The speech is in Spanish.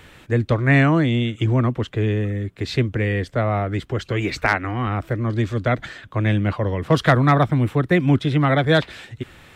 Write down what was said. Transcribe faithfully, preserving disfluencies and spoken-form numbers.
del torneo y, y bueno, pues que, que siempre estaba dispuesto y está, ¿no?, a hacernos disfrutar con el mejor golf. Óscar, un abrazo muy fuerte, muchísimas gracias.